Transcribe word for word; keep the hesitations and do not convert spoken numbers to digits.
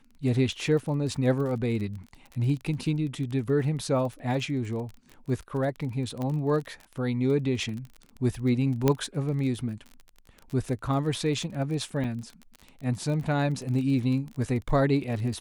Yet his cheerfulness never abated, and he continued to divert himself, as usual, with correcting his own works for a new edition, with reading books of amusement, with the conversation of his friends, and sometimes in the evening with a party at his